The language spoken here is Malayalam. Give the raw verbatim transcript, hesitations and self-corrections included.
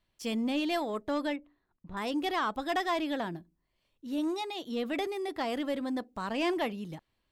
ചെന്നൈയിലെ ഓട്ടോകൾ ഭയങ്കര അപകടകാരികളാണ്. എങ്ങനെ എവിടെ നിന്ന് കയറി വരുമെന്ന് പറയാൻ കഴിയില്ല.